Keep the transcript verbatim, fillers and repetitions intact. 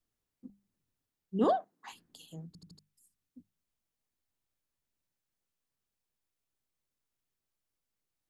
¿No? Ay, qué.